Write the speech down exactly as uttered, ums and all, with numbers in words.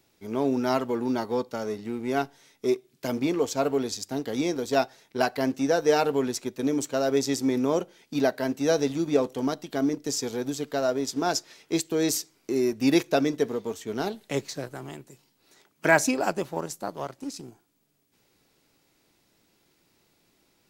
¿no? Un árbol, una gota de lluvia, eh, también los árboles están cayendo. O sea, la cantidad de árboles que tenemos cada vez es menor y la cantidad de lluvia automáticamente se reduce cada vez más. ¿Esto es eh, directamente proporcional? Exactamente. Brasil ha deforestado hartísimo.